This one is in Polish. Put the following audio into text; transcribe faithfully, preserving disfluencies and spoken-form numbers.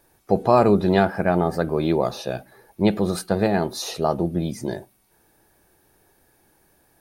"Po paru dniach rana zagoiła się, nie pozostawiając śladu blizny."